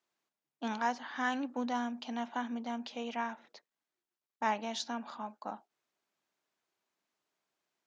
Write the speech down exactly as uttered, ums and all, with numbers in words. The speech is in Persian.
اینقدر هنگ بودم که نفهمیدم کی رفت. برگشتم خوابگاه.